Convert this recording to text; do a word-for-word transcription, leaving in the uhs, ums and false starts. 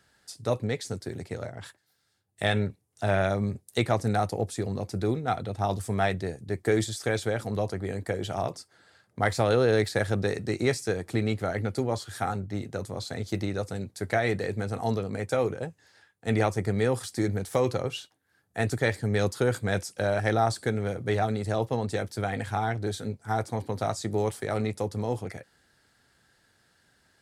Dat mixt natuurlijk heel erg. En um, ik had inderdaad de optie om dat te doen. Nou, dat haalde voor mij de, de keuzestress weg, omdat ik weer een keuze had. Maar ik zal heel eerlijk zeggen, de, de eerste kliniek waar ik naartoe was gegaan, die, dat was eentje die dat in Turkije deed met een andere methode. En die had ik een mail gestuurd met foto's. En toen kreeg ik een mail terug met, uh, helaas kunnen we bij jou niet helpen, want je hebt te weinig haar. Dus een haartransplantatie behoort voor jou niet tot de mogelijkheid.